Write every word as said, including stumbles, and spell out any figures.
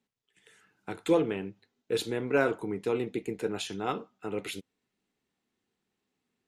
Actualment és membre del Comitè Olímpic Internacional en representació de França.